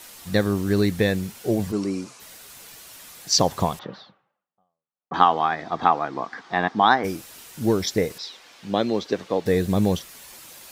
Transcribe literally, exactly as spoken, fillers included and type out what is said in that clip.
never really been overly self-conscious of how I of how I look. And at my worst days, my most difficult days, my most